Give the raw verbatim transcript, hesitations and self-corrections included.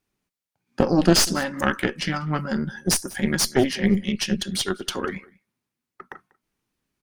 The oldest landmark at Jiangwemen is the famous Beijing Ancient Observatory.